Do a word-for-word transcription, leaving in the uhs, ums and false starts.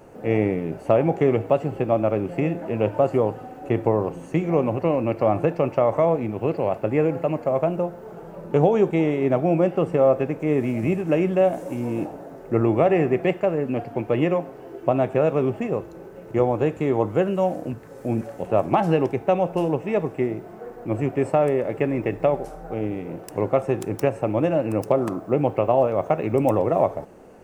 Eh, sabemos que los espacios se van a reducir, en los espacios que por siglos nosotros, nuestros ancestros han trabajado y nosotros hasta el día de hoy estamos trabajando. Es obvio que en algún momento se va a tener que dividir la isla y los lugares de pesca de nuestros compañeros van a quedar reducidos. Y vamos a tener que volvernos, un, un, o sea, más de lo que estamos todos los días, porque no sé si usted sabe, aquí han intentado eh, colocarse empresas salmoneras, en lo cual lo hemos tratado de bajar y lo hemos logrado bajar.